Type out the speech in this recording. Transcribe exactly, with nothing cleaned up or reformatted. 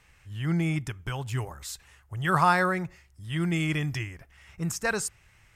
You need to build yours. When you're hiring, you need Indeed. Instead of